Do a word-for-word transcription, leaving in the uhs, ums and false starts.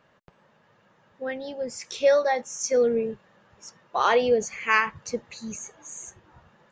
When he was killed at Sillery, his body was hacked to pieces.